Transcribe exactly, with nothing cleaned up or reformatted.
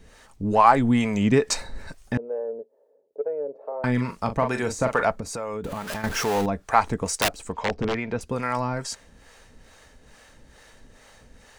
why we need it. And then depending on time, I'll probably do a separate episode on actual like practical steps for cultivating discipline in our lives.